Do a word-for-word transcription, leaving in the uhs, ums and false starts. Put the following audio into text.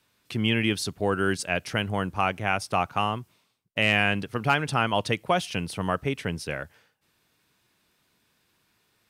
community of supporters at trenthorn podcast dot com. And from time to time, I'll take questions from our patrons there.